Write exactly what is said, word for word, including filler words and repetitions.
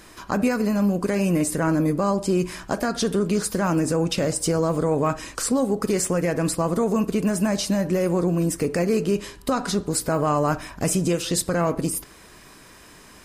объявленному Украиной, странами Балтии, а также других стран из-за участия Лаврова. К слову, кресло рядом с Лавровым, предназначенное для его румынской коллеги, также пустовало, а сидевший справа представитель